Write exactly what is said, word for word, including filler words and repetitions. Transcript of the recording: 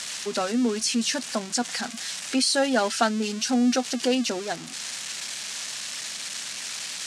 部隊每次出動執勤，必須有訓練充足的機組人員。